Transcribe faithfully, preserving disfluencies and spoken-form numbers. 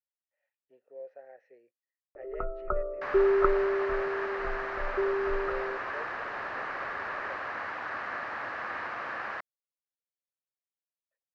y cosas así. Allá en Chile tienen